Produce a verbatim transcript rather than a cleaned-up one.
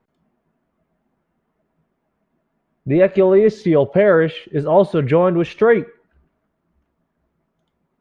The ecclesial parish is also joined with Strate.